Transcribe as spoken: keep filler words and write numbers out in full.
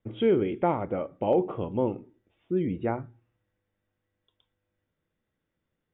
最伟大的宝可梦思域加。